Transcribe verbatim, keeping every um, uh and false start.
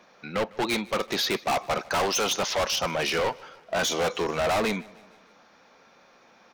no puguin participar per causes de força major, es retornarà l'impost